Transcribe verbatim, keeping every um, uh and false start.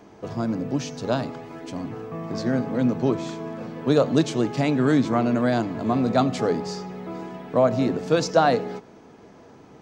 At home in the bush today, John, because we're in, we're in the bush. We got literally kangaroos running around among the gum trees right here. The first day